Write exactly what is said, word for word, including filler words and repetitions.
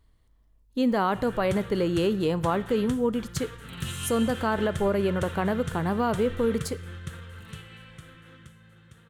இந்த ஆட்டோ பயணத்திலேயே என் வாழ்க்கையும் ஓடிடுச்சு. சொந்த கார்ல போற என்னோட கனவு கனவாவே போயிடுச்சு.